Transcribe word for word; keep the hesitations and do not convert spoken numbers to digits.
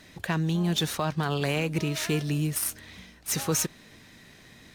o caminho de forma alegre e feliz. Se fosse